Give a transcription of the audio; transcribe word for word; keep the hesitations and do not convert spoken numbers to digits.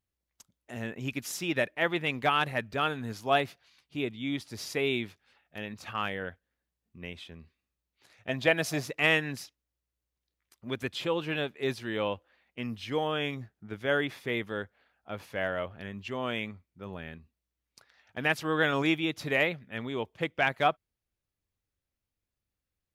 and he could see that everything God had done in his life, he had used to save an entire nation. And Genesis ends with the children of Israel enjoying the very favor of Pharaoh and enjoying the land. And that's where we're going to leave you today, and we will pick back up